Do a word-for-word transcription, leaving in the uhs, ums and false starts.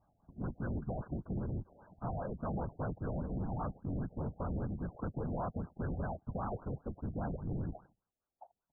Uh, it's almost like you only know how to do it, so if I wouldn't just quickly walk us through that process that you guys use.